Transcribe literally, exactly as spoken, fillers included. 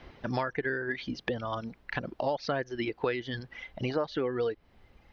a marketer. He's been on kind of all sides of the equation, and he's also a really